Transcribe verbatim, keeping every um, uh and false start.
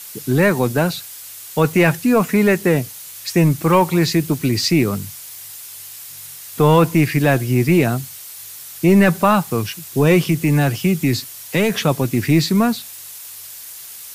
λέγοντας ότι αυτή οφείλεται στην πρόκληση του πλησίον. Το ότι η φιλαργυρία είναι πάθος που έχει την αρχή της έξω από τη φύση μας